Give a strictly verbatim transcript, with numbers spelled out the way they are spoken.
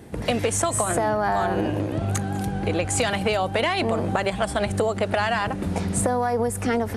Empezó con, so, um, con lecciones de ópera y por varias razones tuvo que parar. So I was kind of